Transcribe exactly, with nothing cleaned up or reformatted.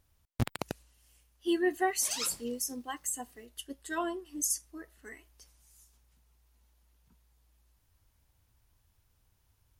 He reversed his views on black suffrage, withdrawing his support for it.